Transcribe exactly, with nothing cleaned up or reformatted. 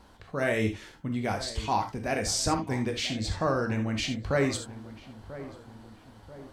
pray when you guys talk, that that is something that she's heard, and when she prays